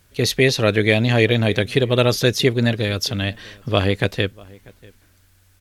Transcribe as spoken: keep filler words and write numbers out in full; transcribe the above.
Այսպես ռադիոգյանի հայրեն հայտակիրը պատրաստեց եւ կներկայացնե Վահե Քաթեփ։